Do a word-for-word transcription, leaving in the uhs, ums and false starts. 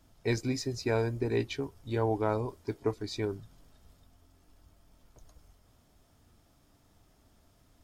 Es licenciado en Derecho y abogado de profesión.